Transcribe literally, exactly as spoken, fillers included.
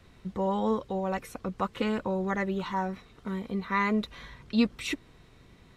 bowl or like a bucket or whatever you have uh, in hand. You should